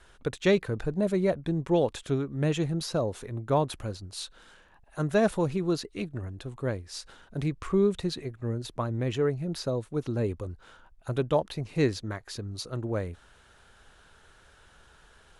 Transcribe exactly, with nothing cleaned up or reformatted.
But Jacob had never yet been brought to measure himself in God's presence, and therefore he was ignorant of grace, and he proved his ignorance by measuring himself with Laban and adopting his maxims and ways.